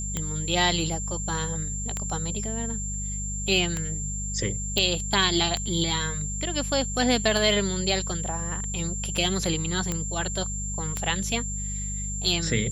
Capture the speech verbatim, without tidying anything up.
el Mundial y la Copa, la Copa América, ¿verdad? Eh, Sí, que está la, la, creo que fue después de perder el Mundial contra, en- que quedamos eliminados en cuartos con Francia. em, sí.